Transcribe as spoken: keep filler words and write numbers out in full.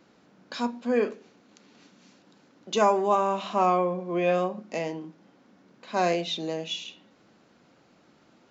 Kapil Jawaharlal and Kailash